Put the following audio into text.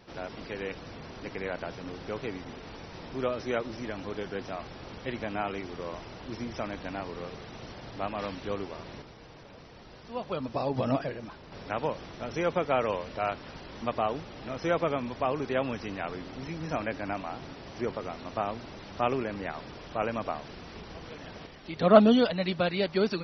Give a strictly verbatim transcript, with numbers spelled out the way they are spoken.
ဒါပြီးခဲ့တဲ့လက်ကလေးကဒါကျွန်တော်ပြောခဲ့ပြီးပြီအခုတော့အစိုးရဦးစီးတာမဟုတ်တဲ့အတွက်ကြောင့်အဲ့ဒီကဏ္ဍလေးကိုတော့ဦးစီးဆောင်တဲ့ကဏ္ဍကိုတော့ဘာမှတော့မပြောလို့ပါဘူးသူကဖွယ်မပါဘူးပေါ့နော်အဲ့ဒီမှာဒါပေါ့အစိုးရဘက်ကတော့ဒါမပါဘူးနော်အစိုးရဘက်ကမပါဘူးလို့တရားဝင်ကြေညာပြီးဦးစီးဦးဆောင်တဲ့ကဏ္ဍမှာအစိုးရဘက်ကမပါဘူးပါလို့လည်းမရဘူးပါလည်းမပါဘူးဒီဒေါက်တာမျိုးမျိုး N L D ပါတီကပြောဆို